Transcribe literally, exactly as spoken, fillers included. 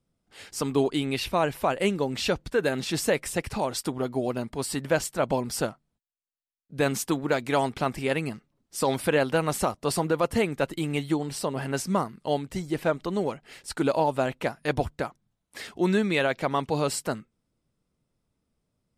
Som då Ingers farfar en gång köpte den tjugosex hektar stora gården på sydvästra Bolmsö. Den stora granplanteringen som föräldrarna satt och som det var tänkt att Inger Jonsson och hennes man om tio femton år skulle avverka är borta. Och numera kan man på hösten